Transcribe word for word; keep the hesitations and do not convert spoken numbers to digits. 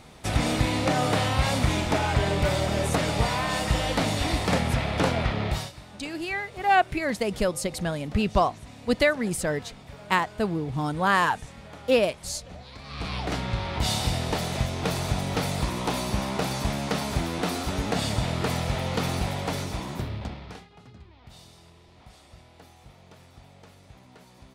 Do here, it appears they killed six million people with their research at the Wuhan lab. It's